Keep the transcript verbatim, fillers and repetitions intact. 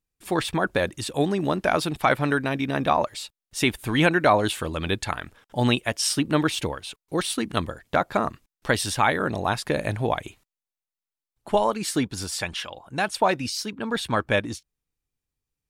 four smart bed is only one thousand five hundred ninety-nine dollars. Save three hundred dollars for a limited time, only at Sleep Number stores or sleep number dot com. Prices higher in Alaska and Hawaii. Quality sleep is essential, and that's why the Sleep Number smart bed is